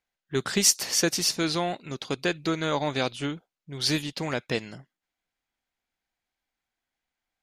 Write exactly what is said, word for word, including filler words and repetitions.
Le Christ satisfaisant notre dette d'honneur envers Dieu, nous évitons la peine.